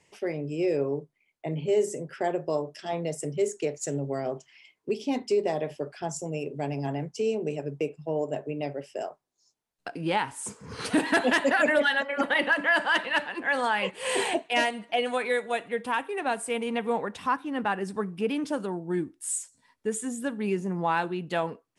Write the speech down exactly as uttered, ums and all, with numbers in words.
offering you and his incredible kindness and his gifts in the world. We can't do that if we're constantly running on empty and we have a big hole that we never fill. Yes. underline, underline, underline, underline. And, and what you're, what you're talking about, Sandy, and everyone, what we're talking about is we're getting to the roots. This is the reason why we don't